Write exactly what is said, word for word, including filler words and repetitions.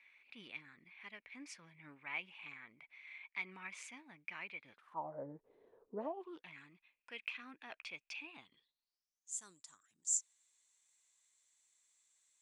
Lady Anne had a pencil in her right hand, and Marcella guided it for her. Raggedy Ann could count up to ten. Sometimes.